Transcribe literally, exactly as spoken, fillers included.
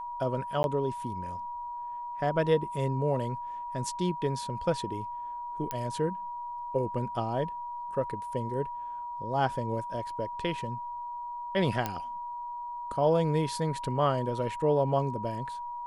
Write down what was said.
of an elderly female, habited in mourning and steeped in simplicity, who answered, open-eyed, crooked-fingered, laughing with expectation, "Anyhow," calling these things to mind as I stroll among the banks,